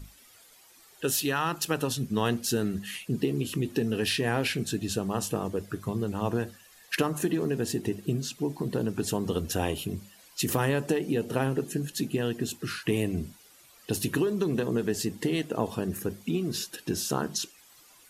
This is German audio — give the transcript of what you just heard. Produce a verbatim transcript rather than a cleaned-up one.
Das Jahr zweitausendneunzehn, in dem ich mit den Recherchen zu dieser Masterarbeit begonnen habe, stand für die Universität Innsbruck unter einem besonderen Zeichen. Sie feierte ihr dreihundertfünfzigjähriges Bestehen. Dass die Gründung der Universität auch ein Verdienst des Salzburger